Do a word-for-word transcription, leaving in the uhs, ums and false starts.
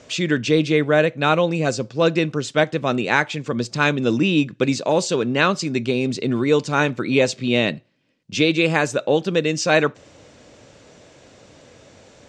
Shooter J J Redick not only has a plugged-in perspective on the action from his time in the league, but he's also announcing the games in real time for E S P N. J J has the ultimate insider